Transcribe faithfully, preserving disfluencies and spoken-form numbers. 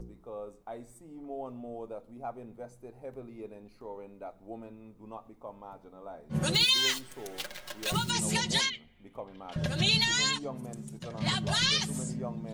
because I see more and more that we have invested heavily in ensuring that women do not become marginalized. In doing so, we have seen our men becoming marginalized. Too many young men sitting on the block. Too many young men